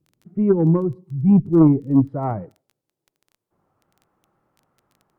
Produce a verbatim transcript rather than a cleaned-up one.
feel most deeply inside.